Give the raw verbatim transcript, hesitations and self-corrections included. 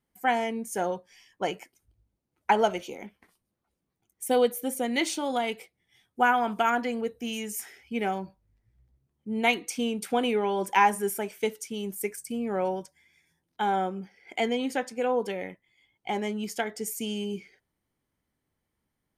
friend. So like, I love it here. So it's this initial like, wow, I'm bonding with these, you know, nineteen, twenty year olds as this like fifteen, sixteen year old. Um, and then you start to get older and then you start to see